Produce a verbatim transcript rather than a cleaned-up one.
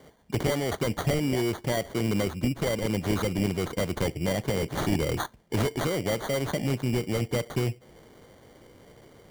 The camera has spent ten years capturing the most detailed images of the universe ever taken. Man, I can't wait to see those. Is there, is there a website or something we can get linked up to?